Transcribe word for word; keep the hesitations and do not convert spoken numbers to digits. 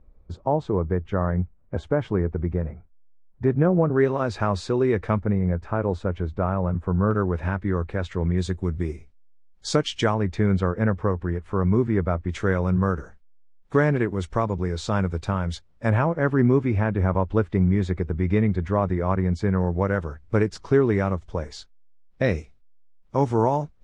was also a bit jarring, especially at the beginning. Did no one realize how silly accompanying a title such as Dial M for Murder with happy orchestral music would be? Such jolly tunes are inappropriate for a movie about betrayal and murder. Granted, it was probably a sign of the times, and how every movie had to have uplifting music at the beginning to draw the audience in or whatever, but it's clearly out of place. A. Overall,